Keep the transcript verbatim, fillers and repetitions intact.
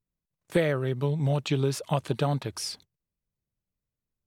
Variable modulus orthodontics.